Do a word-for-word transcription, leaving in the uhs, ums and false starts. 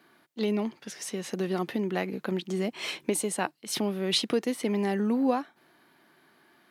les noms, parce que c'est, ça devient un peu une blague, comme je disais. Mais c'est ça. Si on veut chipoter, c'est Mena Lua.